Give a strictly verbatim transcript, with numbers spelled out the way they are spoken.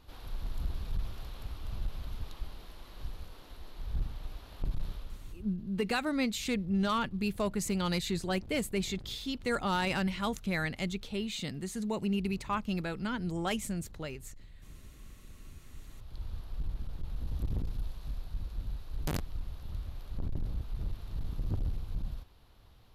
The government should not be focusing on issues like this. They should keep their eye on healthcare and education. This is what we need to be talking about, not license plates.